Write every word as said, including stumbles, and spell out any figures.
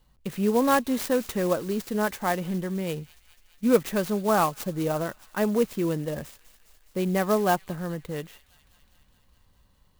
If you will not do so too, at least do not try to hinder me." "You have chosen well," said the other. "I am with you in this." They never left the hermitage.